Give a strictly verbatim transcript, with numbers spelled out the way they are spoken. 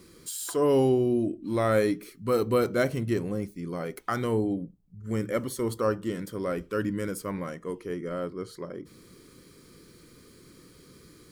So like, but but that can get lengthy. Like I know when episodes start getting to like thirty minutes, I'm like, okay, guys, let's like